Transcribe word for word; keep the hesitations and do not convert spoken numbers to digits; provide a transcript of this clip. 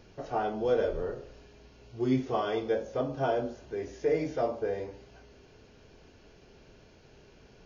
time, whatever, we find that sometimes they say something